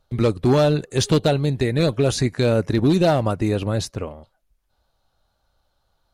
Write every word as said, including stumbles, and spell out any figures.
Blockdual es totalmente neoclásica, atribuida a Matías Maestro.